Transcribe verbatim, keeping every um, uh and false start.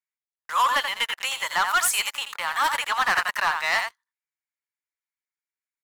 ரோட்ல நின்னுகிட்டு இந்த லவ்வர்ஸ் எதுக்கு இப்படி அநாகரிகமா நடந்துக்கிறாங்க?